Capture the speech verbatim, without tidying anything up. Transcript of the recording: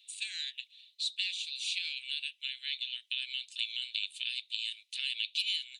Third, special show, not at my regular bi-monthly Monday five p m time again,